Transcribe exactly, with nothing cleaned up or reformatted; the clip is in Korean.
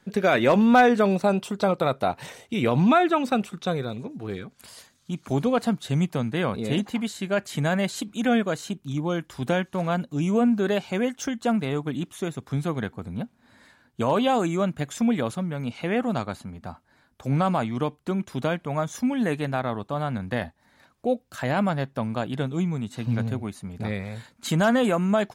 트가 연말정산 출장을 떠났다. 이 연말정산 출장이라는 건 뭐예요? 이 보도가 참 재밌던데요. 예. 제이티비씨가 지난해 십일월과 십이월 두 달 동안 의원들의 해외 출장 내역을 입수해서 분석을 했거든요. 여야 의원 백이십육 명이 해외로 나갔습니다. 동남아, 유럽 등 두 달 동안 이십사 개 나라로 떠났는데 꼭 가야만 했던가 이런 의문이 제기가 음. 되고 있습니다. 네. 지난해 연말